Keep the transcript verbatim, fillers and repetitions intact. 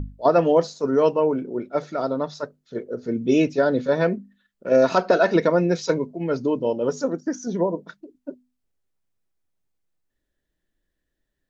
وعدم ممارسة الرياضة وال- والقفل على نفسك في, في البيت يعني فاهم. آه، حتى الأكل كمان نفسك بتكون مسدودة والله بس ما بتحسش برضه.